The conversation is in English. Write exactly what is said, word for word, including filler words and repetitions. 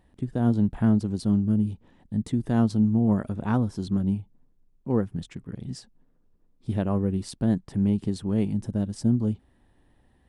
two thousand pounds of his own money, and two thousand more of Alice's money, or of Mister Gray's, he had already spent to make his way into that assembly.